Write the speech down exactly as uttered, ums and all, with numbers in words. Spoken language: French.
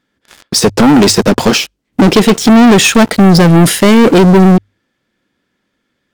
cet angle et cette approche. Donc effectivement, le choix que nous avons fait est de